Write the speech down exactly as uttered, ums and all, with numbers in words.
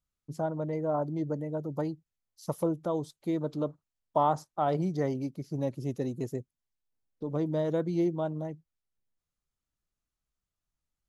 इंसान बनेगा, आदमी बनेगा, तो भाई सफलता उसके मतलब पास आ ही जाएगी किसी ना किसी तरीके से। तो भाई मेरा भी यही मानना है।